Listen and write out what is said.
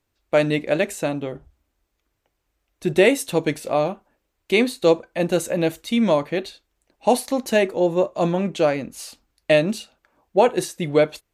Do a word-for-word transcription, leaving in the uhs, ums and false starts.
by Nick Alexander. Today's topics are GameStop enters N F T market, hostile takeover among giants, and what is the Web